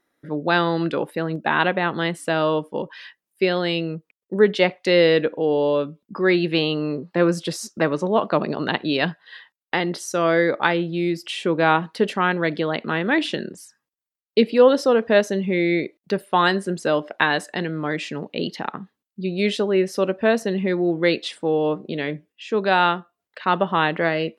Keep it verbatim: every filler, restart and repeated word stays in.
overwhelmed or feeling bad about myself or feeling rejected or grieving. There was just, there was a lot going on that year. And so I used sugar to try and regulate my emotions. If you're the sort of person who defines themselves as an emotional eater, you're usually the sort of person who will reach for, you know, sugar, carbohydrates,